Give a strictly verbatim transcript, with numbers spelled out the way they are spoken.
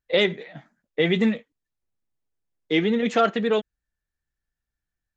Ev evinin evinin üç artı bir